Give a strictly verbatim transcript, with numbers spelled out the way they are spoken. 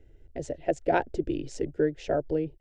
As it has got to be, said Griggs sharply.